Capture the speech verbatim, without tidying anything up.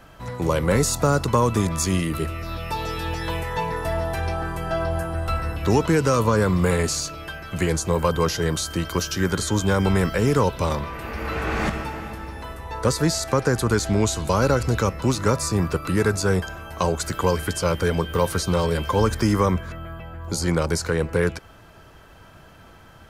lai mēs spētu baudīt dzīvi. To piedāvājam mēs, viens no vadošajiem stikla šķiedras uzņēmumiem Eiropā. Tas viss pateicoties mūsu vairāk nekā pusgadsimta pieredzei, augsti kvalificētajam un profesionālajam kolektīvam, zinātniskajiem pētījumiem